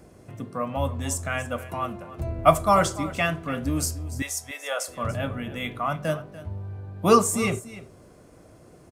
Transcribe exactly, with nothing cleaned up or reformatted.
to promote this kind of content. Of course, you can't produce these videos for everyday content. We'll see.